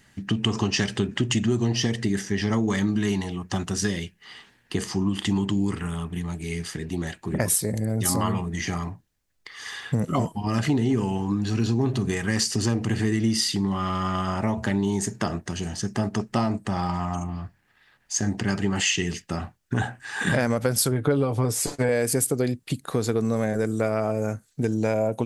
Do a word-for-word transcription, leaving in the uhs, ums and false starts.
tutto il concerto, tutti i due concerti che fecero a Wembley nell'ottantasei, che fu l'ultimo tour eh, prima che Freddie Mercury Eh poi sì, si insomma. ammalò, diciamo. Mm, mm. Però alla fine io mi sono reso conto che resto sempre fedelissimo a rock anni settanta, cioè settanta ottanta, sempre la prima scelta. Eh, ma penso che quello fosse, sia stato il picco, secondo me, della, della